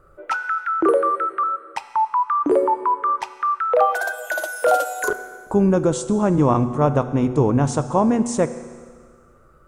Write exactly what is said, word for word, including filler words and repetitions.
Kung nagustuhan nyo ang product na ito, nasa comment section